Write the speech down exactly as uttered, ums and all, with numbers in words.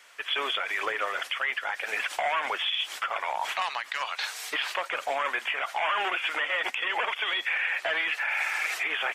suicide. He laid on a train track, and his arm was cut off. Oh, my God. His fucking arm. It's an armless man came up to me, and he's he's like,